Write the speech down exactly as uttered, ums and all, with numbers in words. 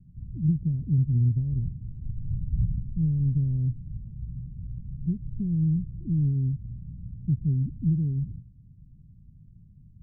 leak out into the environment. And uh, this thing is just a little